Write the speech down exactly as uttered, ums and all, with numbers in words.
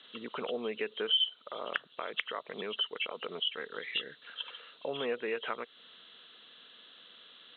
you can only get this uh, by dropping nukes, which I'll demonstrate right here. Only at the atomic